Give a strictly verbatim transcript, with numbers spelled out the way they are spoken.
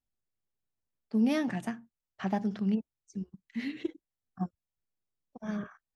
동해안 가자. 바다든 동해안이지 뭐. 어. 와,